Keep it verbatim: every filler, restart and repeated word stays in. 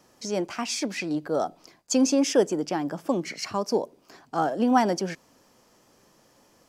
这件它是不是一个精心设计的这样一个奉旨操作？呃，另外呢就是。